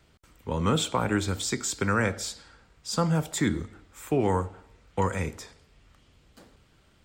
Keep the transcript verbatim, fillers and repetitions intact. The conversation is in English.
While most spiders have six spinnerets, some have two, four, or eight.